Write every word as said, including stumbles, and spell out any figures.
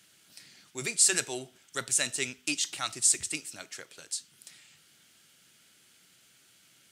with each syllable representing each counted sixteenth note triplet.